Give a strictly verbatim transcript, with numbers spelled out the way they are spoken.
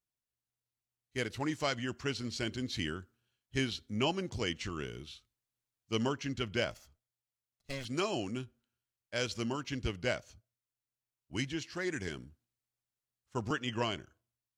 He had a twenty-five year prison sentence here. His nomenclature is the Merchant of Death. He's known as the Merchant of Death. We just traded him for Brittany Griner.